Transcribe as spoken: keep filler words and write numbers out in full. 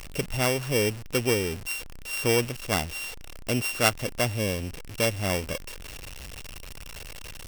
Capel heard the words, saw the flash, and struck at the hand that held it.